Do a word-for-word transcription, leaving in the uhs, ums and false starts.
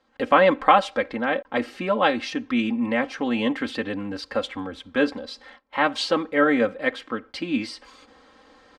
If I am prospecting, I, I feel I should be naturally interested in this customer's business, have some area of expertise